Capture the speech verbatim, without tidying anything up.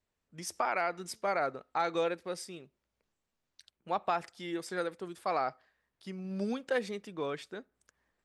Disparado, disparado. Agora, tipo assim, uma parte que você já deve ter ouvido falar, que muita gente gosta.